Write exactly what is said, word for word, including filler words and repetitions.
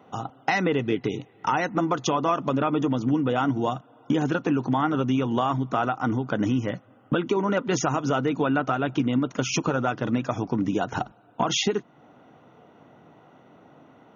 ऐ मेरे बेटे, आयत नंबर चौदह और पंद्रह में जो मजमून बयान हुआ ये हजरत लुकमान रज़ी अल्लाह ताला अन्हु का नहीं है, बल्कि उन्होंने अपने साहबजादे को अल्लाह ताला की नेमत का शुक्र अदा करने का हुक्म दिया था और शिर्क